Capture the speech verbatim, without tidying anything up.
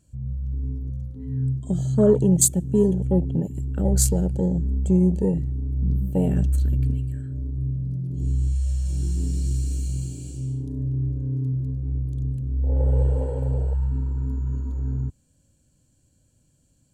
Og hold en stabil ryg med afslappede, dybe vejrtrækninger.